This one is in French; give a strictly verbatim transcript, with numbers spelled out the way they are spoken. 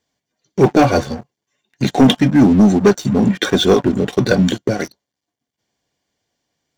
Auparavant, il contribue au nouveau bâtiment du Trésor de Notre-Dame de Paris.